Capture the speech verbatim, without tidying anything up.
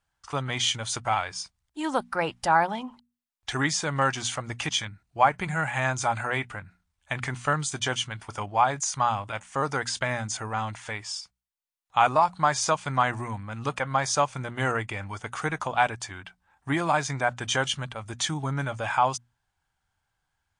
Exclamation of surprise. You look great, darling. Teresa emerges from the kitchen, wiping her hands on her apron, and confirms the judgment with a wide smile that further expands her round face. I lock myself in my room and look at myself in the mirror again with a critical attitude, realizing that the judgment of the two women of the house